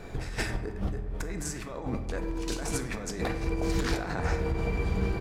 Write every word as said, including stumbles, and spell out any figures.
Drehen Sie sich mal um. Lassen Sie mich mal sehen. Da.